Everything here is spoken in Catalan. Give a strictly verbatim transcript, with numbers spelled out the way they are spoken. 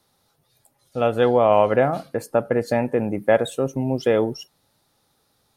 La seva obra està present en diversos museus.